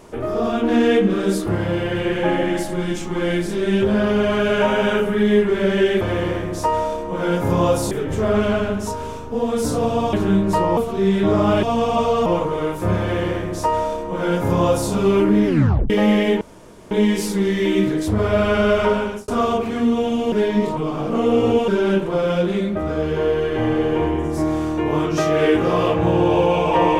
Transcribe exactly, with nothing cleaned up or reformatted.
The nameless grace which waves in every race, where thoughts address, or songs softly light o'er her face, where thoughts serene, sweet express, how pure they dwell, their dwelling place. One shade the more.